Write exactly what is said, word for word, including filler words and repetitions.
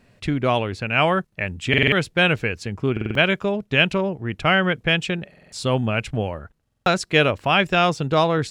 two dollars an hour, and generous benefits including medical, dental, retirement pension, and so much more. Plus, get a five thousand dollars